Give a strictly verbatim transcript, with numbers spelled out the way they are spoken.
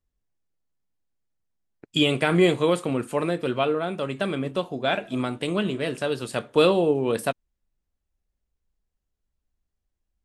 Y en cambio, en juegos como el Fortnite o el Valorant, ahorita me meto a jugar y mantengo el nivel, ¿sabes? O sea, puedo estar